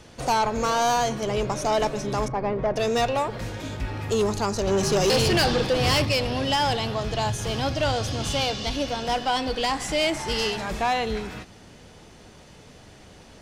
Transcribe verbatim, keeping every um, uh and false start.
Está armada, desde el año pasado la presentamos acá en el Teatro de Merlo y mostramos el inicio ahí. Es una oportunidad que en ningún lado la encontrás, en otros, no sé, tenés que andar pagando clases y... Acá el